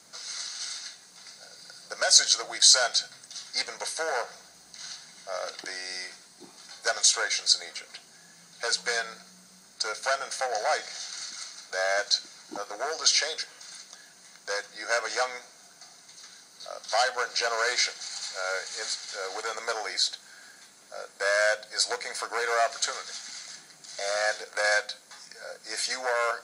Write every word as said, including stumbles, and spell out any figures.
The message that we've sent even before uh, the demonstrations in Egypt has been to friend and foe alike that uh, the world is changing, that you have a young, uh, vibrant generation uh, in, uh, within the Middle East uh, that is looking for greater opportunity, and that uh, if you are